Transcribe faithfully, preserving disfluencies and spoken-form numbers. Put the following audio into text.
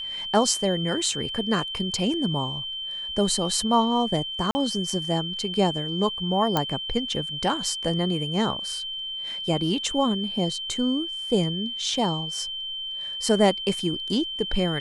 else their nursery could not contain them all, though so small that thousands of them together look more like a pinch of dust than anything else. Yet each one has two thin shells, so that if you eat the parent